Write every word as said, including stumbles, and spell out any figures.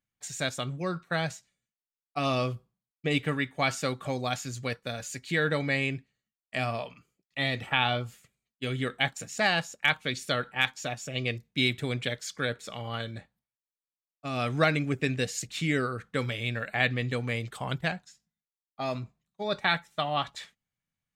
success on WordPress of make a request so coalesces with a secure domain, um, and have, you know, your X S S actually start accessing and be able to inject scripts on uh, running within the secure domain or admin domain context. Um, Cool Attack thought